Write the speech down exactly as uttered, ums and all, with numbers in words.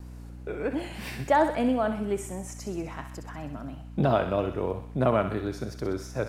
Does anyone who listens to you have to pay money? No, not at all. No one who listens to us has